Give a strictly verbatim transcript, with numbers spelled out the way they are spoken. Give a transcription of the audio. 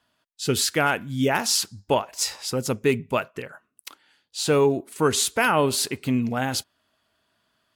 So Scott, yes, but. So that's a big but there. So for a spouse, it can last